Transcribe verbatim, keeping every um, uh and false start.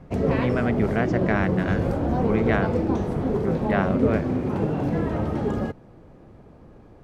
นี่มันมันหยุดราชการนะรู้หรือยังหยุดยาวด้วย